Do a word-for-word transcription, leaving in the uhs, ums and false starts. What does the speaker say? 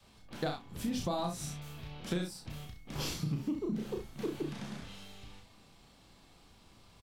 Ja, viel Spaß. Tschüss.